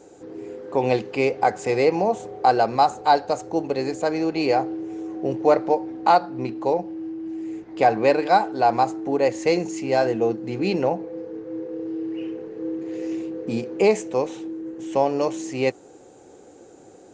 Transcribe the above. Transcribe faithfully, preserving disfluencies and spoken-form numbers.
con el que accedemos a las más altas cumbres de sabiduría, un cuerpo átmico que alberga la más pura esencia de lo divino, y estos son los siete